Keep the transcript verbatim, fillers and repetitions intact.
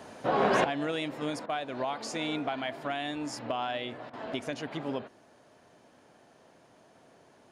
I'm really influenced by the rock scene, by my friends, by the eccentric people that